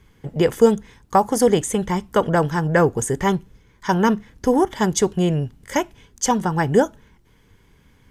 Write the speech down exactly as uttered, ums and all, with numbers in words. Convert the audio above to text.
Địa phương có khu du lịch sinh thái cộng đồng hàng đầu của xứ Thanh, hàng năm thu hút hàng chục nghìn khách trong và ngoài nước.